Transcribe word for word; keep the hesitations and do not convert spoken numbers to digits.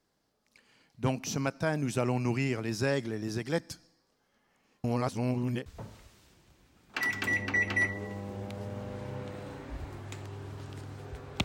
Donc ce matin, nous allons nourrir les aigles et les aiglettes. On l'a on...